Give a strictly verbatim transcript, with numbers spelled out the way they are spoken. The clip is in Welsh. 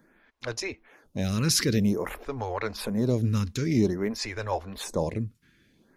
Ydy. Mae anes gyda ni wrth y môr yn syniad ofnadwy i rywun sydd yn ofn storm.